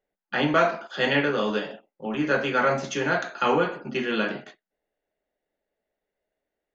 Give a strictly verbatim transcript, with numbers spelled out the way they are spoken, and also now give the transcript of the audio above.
Hainbat genero daude, horietatik garrantzitsuenak hauek direlarik.